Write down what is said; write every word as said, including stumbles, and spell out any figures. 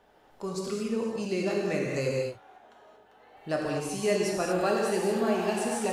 construido ilegalmente. La policía disparó balas de goma y gases